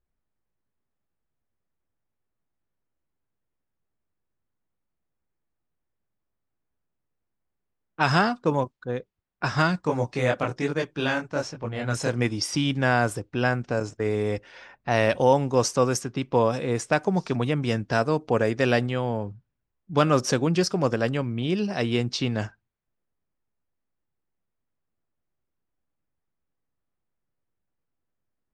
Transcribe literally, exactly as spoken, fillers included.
Ajá, como que, ajá, como que a partir de plantas se ponían a hacer medicinas, de plantas, de eh, hongos, todo este tipo. Está como que muy ambientado por ahí del año, bueno, según yo es como del año mil ahí en China.